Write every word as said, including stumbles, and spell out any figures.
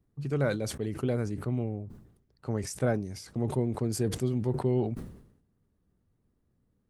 Un poquito la- las películas así como, como extrañas, como con conceptos un poco